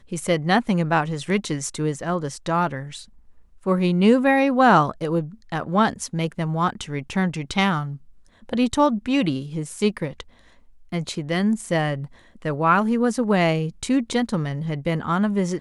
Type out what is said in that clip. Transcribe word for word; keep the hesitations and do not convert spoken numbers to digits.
He said nothing about his riches to his eldest daughters, for he knew very well it would at once make them want to return to town. But he told Beauty his secret, and she then said that while he was away, two gentlemen had been on a visit